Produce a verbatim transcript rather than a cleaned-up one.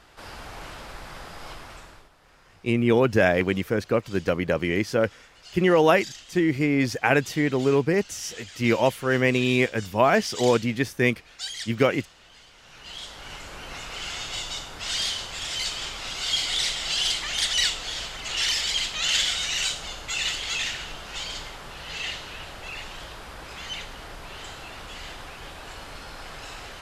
in your day when you first got to the W W E. So can you relate to his attitude a little bit? Do you offer him any advice, or do you just think you've got your...